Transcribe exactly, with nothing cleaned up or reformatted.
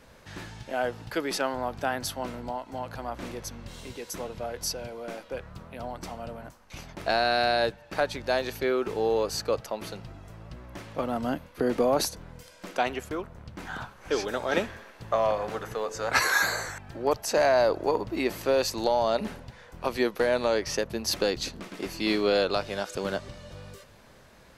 You know, it could be someone like Dane Swan who might might come up and get some. He gets a lot of votes. So, uh, but you know, I want Tomo to win it. Uh, Patrick Dangerfield or Scott Thompson? Well done, mate. Very biased. Dangerfield. He'll win it, won't he? Oh, I would have thought so. What uh, What would be your first line of your Brownlow acceptance speech if you were lucky enough to win it?